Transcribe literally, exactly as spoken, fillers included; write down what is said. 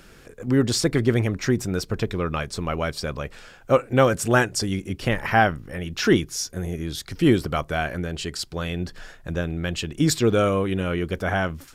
We were just sick of giving him treats in this particular night. So my wife said, like, oh, no, it's Lent, so you, you can't have any treats. And he was confused about that. And then she explained and then mentioned Easter, though, you know, you'll get to have